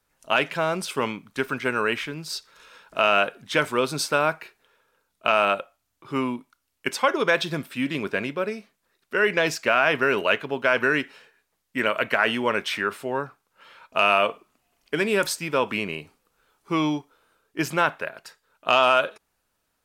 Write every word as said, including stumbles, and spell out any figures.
icons from different generations. Uh, Jeff Rosenstock, uh, who it's hard to imagine him feuding with anybody. Very nice guy, very likable guy, very, you know, a guy you want to cheer for. Uh, and then you have Steve Albini, who is not that. Uh,